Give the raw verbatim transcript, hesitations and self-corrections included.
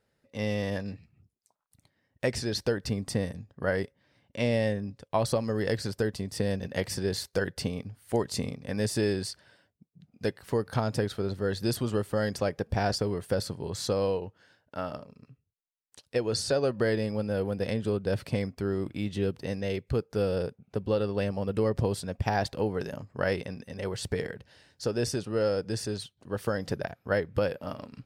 in Exodus thirteen ten, right? And also I'm going to read Exodus thirteen ten and Exodus thirteen fourteen. And this is, the for context for this verse, this was referring to like the Passover festival. So um, it was celebrating when the when the angel of death came through Egypt, and they put the, the blood of the lamb on the doorpost, and it passed over them, right? And and they were spared. So this is re- this is referring to that, right? But um,